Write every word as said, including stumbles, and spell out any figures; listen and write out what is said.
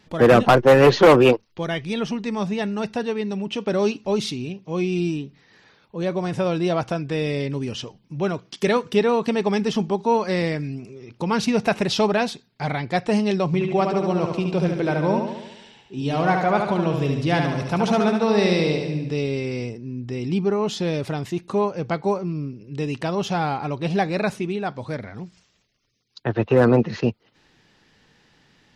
Por pero aquí, aparte de eso, bien. Por aquí en los últimos días no está lloviendo mucho, pero hoy hoy sí, ¿eh? Hoy... Hoy ha comenzado el día bastante nubioso. Bueno, creo, quiero que me comentes un poco eh, cómo han sido estas tres obras. Arrancaste en el dos mil cuatro con los Quintos del Pelargón y ahora acabas con los del Llano. Estamos hablando de, de, de libros, eh, Francisco, eh, Paco, mm, dedicados a, a lo que es la guerra civil, la posguerra, ¿no? Efectivamente, sí.